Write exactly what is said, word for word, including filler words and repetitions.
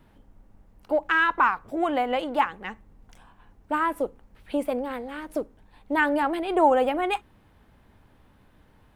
กูอ้าปากพูดเลยแล้วอีกอย่างนะล่าสุดพรีเซนต์งานล่าสุดนางยังไม่ได้ดูเลยยังไม่ได้